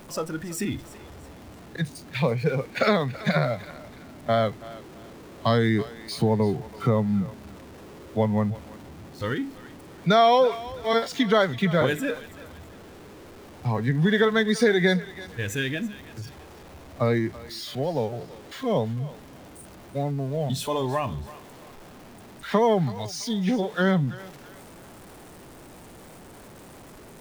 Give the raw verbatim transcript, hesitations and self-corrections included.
onto the P C. It's oh yeah. uh, I swallow come one one. Sorry? No. Oh, let's keep driving. Keep driving. What is it? Oh, you really gotta make me say it again. Yeah, say it again. I swallow come one one. You swallow rum. Come, C O M.